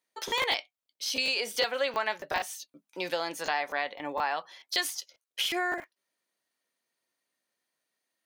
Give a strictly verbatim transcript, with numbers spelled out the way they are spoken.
planet. She is definitely one of the best new villains that I've read in a while. Just pure